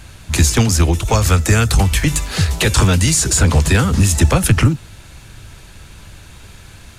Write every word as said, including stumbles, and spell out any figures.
Question zéro trois vingt et un trente-huit quatre-vingt-dix cinquante et un. N'hésitez pas, faites-le.